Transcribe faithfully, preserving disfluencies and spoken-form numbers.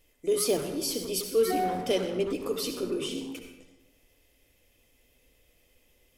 Le service dispose d'une antenne médico-psychologique